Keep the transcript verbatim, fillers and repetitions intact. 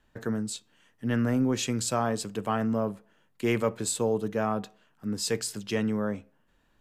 sacraments, and in languishing sighs of divine love gave up his soul to God on the sixth of January.